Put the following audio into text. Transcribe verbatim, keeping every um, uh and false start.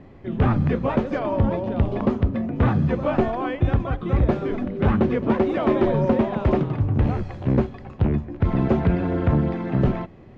Rock your butt, yo. Rock your butt. Oh, ain't nothing but you. Rock your butt, yo.